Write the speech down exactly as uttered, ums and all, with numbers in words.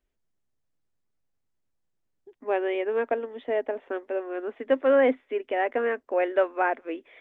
Bueno, yo no me acuerdo mucho de Tarzán, pero bueno, sí te puedo decir que ahora que me acuerdo, Barbie.